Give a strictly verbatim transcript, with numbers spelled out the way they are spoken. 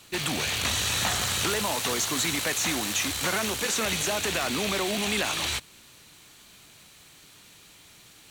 e due. Le moto esclusivi pezzi unici verranno personalizzate da Numero uno Milano.